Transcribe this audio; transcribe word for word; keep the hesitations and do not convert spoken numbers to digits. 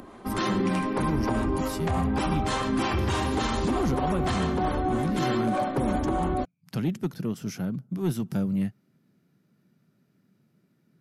Дружное bycie i może obaj mieli elementy połączone. To liczby, które usłyszałem, były zupełnie